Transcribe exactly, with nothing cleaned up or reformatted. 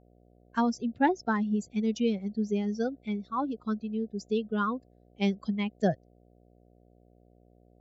I was impressed by his energy and enthusiasm and how he continued to stay grounded and connected.